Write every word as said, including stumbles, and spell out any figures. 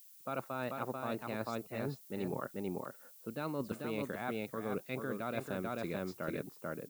Spotify, Spotify Apple Podcasts, Apple Podcasts, and many more, many more. So download so the free download Anchor app, or go to anchor dot f m to get started. started.